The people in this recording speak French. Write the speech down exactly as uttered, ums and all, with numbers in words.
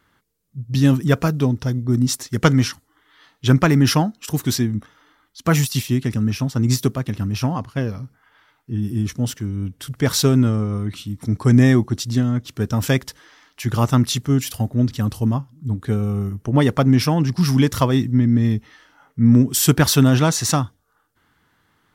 bien, il y a pas d'antagoniste, il y a pas de méchant. J'aime pas les méchants. Je trouve que c'est c'est pas justifié quelqu'un de méchant. Ça n'existe pas quelqu'un de méchant. Après, euh, et, et je pense que toute personne euh, qui qu'on connaît au quotidien, qui peut être infecte, tu grattes un petit peu, tu te rends compte qu'il y a un trauma. Donc euh, pour moi, il y a pas de méchant. Du coup, je voulais travailler, mais mais mon, ce personnage-là, c'est ça.